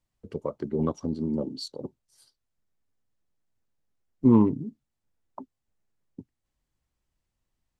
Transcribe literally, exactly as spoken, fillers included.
とかってどんな感じになるんですか？うん。